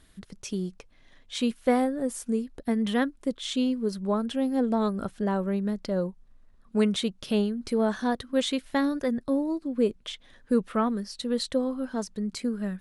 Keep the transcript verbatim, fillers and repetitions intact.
and fatigue, she fell asleep and dreamt that she was wandering along a flowery meadow, when she came to a hut where she found an old witch who promised to restore her husband to her.